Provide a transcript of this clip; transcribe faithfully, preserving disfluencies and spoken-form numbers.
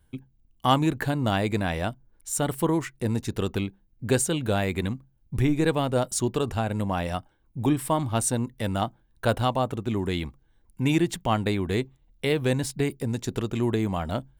ആമിർ ഖാൻ നായകനായ സർഫറോഷ് എന്ന ചിത്രത്തിൽ ഗസൽ ഗായകനും ഭീകരവാദ സൂത്രധാരനുമായ ഗുൽഫാം ഹസൻ എന്ന കഥാപാത്രത്തിലൂടെയും നീരജ് പാണ്ഡെയുടെ എ വെനസ്ഡേ എന്ന ചിത്രത്തിലൂടെയുമാണ്